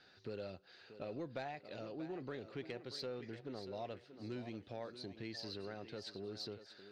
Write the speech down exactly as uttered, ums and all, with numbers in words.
But uh, uh, we're back. Uh, we want to bring a quick episode. There's been a lot of moving parts and pieces around Tuscaloosa.